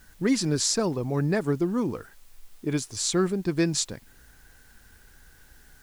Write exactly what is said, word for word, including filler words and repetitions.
Reason is seldom or never the ruler. It is the servant of instinct.